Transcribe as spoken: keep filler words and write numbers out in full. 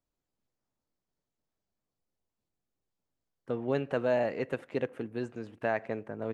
طب وانت بقى ايه تفكيرك في البيزنس بتاعك؟ انت ناوي